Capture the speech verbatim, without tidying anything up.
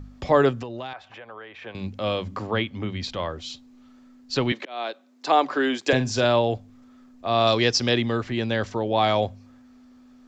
part of the last generation of great movie stars. So we've got Tom Cruise, Denzel. Uh, we had some Eddie Murphy in there for a while.